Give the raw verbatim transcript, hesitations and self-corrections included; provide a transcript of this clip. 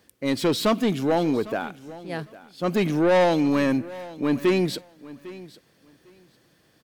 And so something's wrong with that. Yeah. Something's wrong when when things